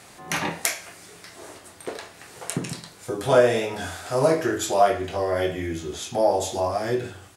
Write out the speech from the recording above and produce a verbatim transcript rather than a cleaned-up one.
For playing electric slide guitar, I'd use a small slide